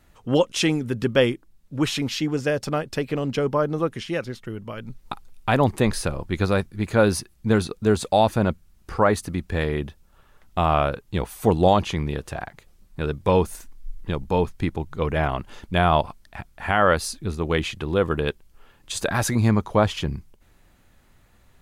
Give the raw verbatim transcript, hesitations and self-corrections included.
watching the debate, wishing she was there tonight, taking on Joe Biden as well, because she has history with Biden? I don't think so, because I because there's there's often a price to be paid, uh, you know, for launching the attack. You know, that both you know both people go down. Now, H- Harris, is the way she delivered it, just asking him a question.